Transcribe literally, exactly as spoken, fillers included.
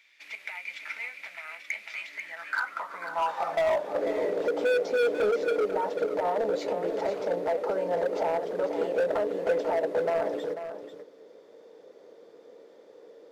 The guided cleared the mask and placed the yellow cup over your mouth and mouth. The K two face will be elastic band which can be tightened by pulling on the tabs located on either side of the mask.